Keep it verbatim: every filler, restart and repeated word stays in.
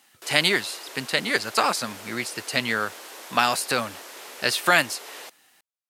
ten years. It's been ten years. That's awesome. We reached the ten year milestone as friends.